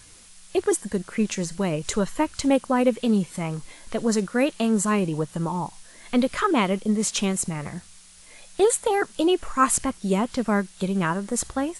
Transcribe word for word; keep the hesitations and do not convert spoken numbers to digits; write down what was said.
It was the good creature's way to affect to make light of anything that was a great anxiety with them all, and to come at it in this chance manner. "Is there any prospect yet of our getting out of this place?"